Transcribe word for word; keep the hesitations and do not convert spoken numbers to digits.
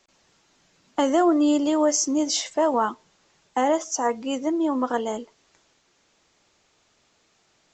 Ad awen-yili wass-nni d ccfawa, ara tettɛeggidem i Umeɣlal.